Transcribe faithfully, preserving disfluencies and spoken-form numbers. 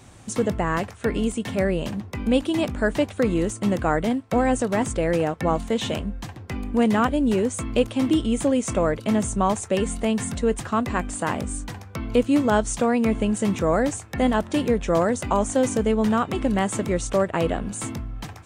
with a bag for easy carrying, making it perfect for use in the garden or as a rest area while fishing. When not in use, it can be easily stored in a small space thanks to its compact size. If you love storing your things in drawers, then update your drawers also so they will not make a mess of your stored items.